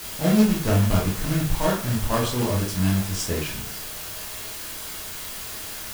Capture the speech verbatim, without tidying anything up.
only be done by becoming part and parcel of its manifestations.